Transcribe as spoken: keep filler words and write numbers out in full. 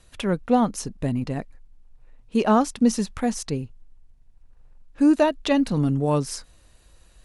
After a glance at Bennydeck, he asked Missus Presty who that gentleman was.